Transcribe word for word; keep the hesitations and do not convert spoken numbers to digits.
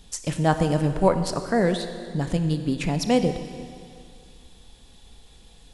If nothing of importance occurs, nothing need be transmitted.